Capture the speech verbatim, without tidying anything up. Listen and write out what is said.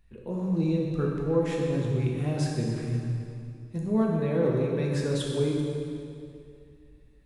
but only in proportion as we ask of him, and ordinarily makes us wait